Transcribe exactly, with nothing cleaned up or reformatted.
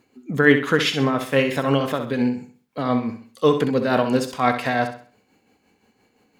very Christian in my faith. I don't know if I've been um, open with that on this podcast.